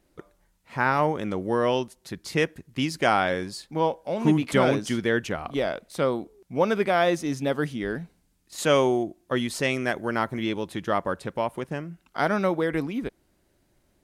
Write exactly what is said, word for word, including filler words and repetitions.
how in the world to tip these guys well, only who because, don't do their job. Yeah, so one of the guys is never here. So are you saying that we're not going to be able to drop our tip-off with him? I don't know where to leave it.